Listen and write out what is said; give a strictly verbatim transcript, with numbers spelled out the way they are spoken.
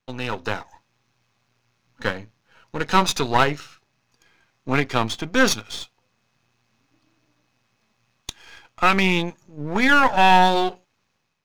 nailed down. Okay? When it comes to life, when it comes to business. I mean, we're all